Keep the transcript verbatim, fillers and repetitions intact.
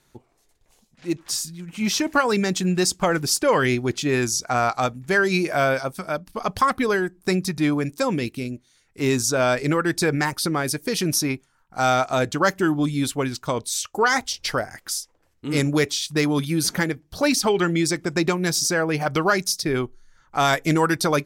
it's you should probably mention this part of the story, which is uh, a very uh, a, a popular thing to do in filmmaking is uh, in order to maximize efficiency, uh, a director will use what is called scratch tracks, mm. in which they will use kind of placeholder music that they don't necessarily have the rights to uh, in order to like